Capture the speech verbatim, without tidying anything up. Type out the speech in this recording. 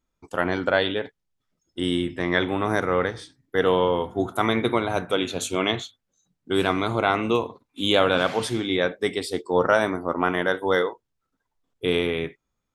mostrar en el tráiler y tenga algunos errores, pero justamente con las actualizaciones lo irán mejorando y habrá la posibilidad de que se corra de mejor manera el juego. Eh,